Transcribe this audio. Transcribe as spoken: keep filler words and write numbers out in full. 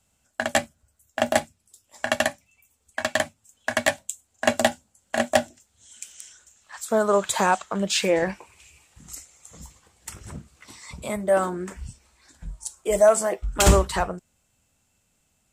That's my little tap on the chair. And, um, yeah, that was like my little tap on